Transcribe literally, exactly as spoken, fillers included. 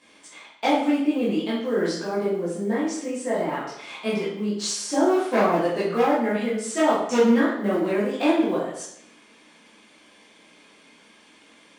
Everything in the emperor's garden was nicely set out, and it reached so far that the gardener himself did not know where the end was.